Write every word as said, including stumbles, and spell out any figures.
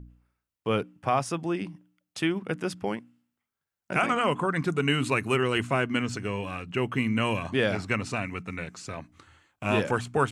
but possibly two at this point. I, I don't know. According to the news, like literally five minutes ago, uh, Joakim Noah yeah. is going to sign with the Knicks. So uh, yeah. for sports